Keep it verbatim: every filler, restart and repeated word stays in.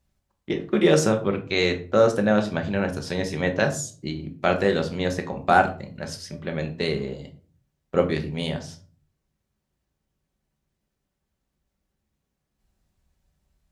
Bien curioso porque todos tenemos, imagino, nuestros sueños y metas y parte de los míos se comparten, no son simplemente propios y míos.